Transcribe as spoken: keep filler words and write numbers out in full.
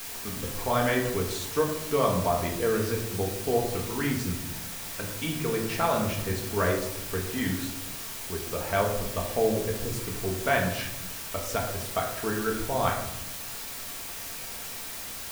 that the primate was struck dumb by the irresistible force of reason, and eagerly challenged his Grace to produce, with the help of the whole episcopal bench, a satisfactory reply.